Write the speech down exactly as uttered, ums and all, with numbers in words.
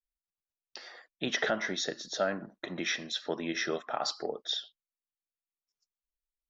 Each country sets its own conditions for the issue of passports.